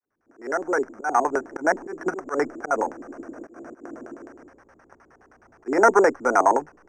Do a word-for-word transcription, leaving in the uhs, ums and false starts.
The air brake valve is connected to the brake pedal. The air brake valve